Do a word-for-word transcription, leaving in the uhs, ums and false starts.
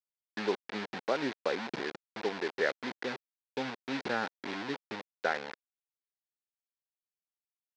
Los principales países donde se aplica son Suiza y Liechtenstein.